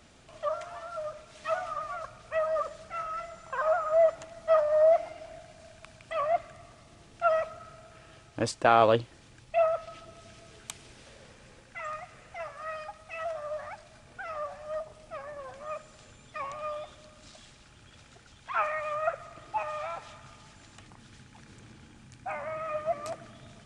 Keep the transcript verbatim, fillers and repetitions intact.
That's Dolly.